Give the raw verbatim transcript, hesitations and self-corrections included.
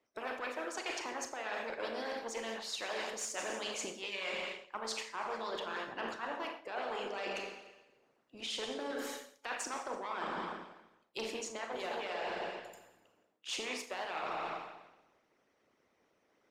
But her boyfriend was like a tennis player who only like was in Australia for seven weeks a year and was traveling all the time. And I'm kind of like, girly, like, you shouldn't have, that's not the one. If he's never yeah. here, choose better.